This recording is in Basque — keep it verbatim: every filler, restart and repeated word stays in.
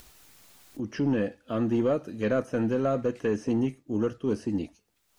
Hutsune handi bat geratzen dela bete ezinik, ulertu ezinik.